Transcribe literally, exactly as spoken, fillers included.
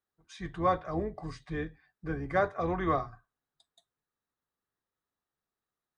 situat a un coster dedicat a l'olivar.